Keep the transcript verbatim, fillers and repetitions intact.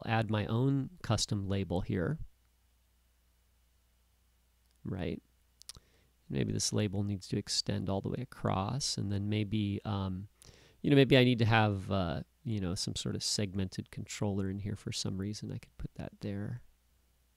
add my own custom label here, right? Maybe this label needs to extend all the way across, and then maybe, um, you know, maybe I need to have, uh, you know, some sort of segmented controller in here for some reason. I could put that there.